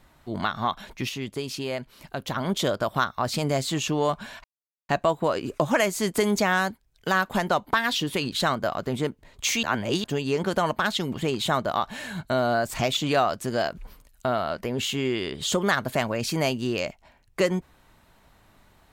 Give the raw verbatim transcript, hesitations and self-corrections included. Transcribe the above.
嘛，哈，就是这些呃长者的话，哦，现在是说还包括哦，后来是增加拉宽到八十岁以上的哦，等于是区啊，哪一种严格到了八十五岁以上的啊，呃，才是要这个呃，等于是收纳的范围，现在也跟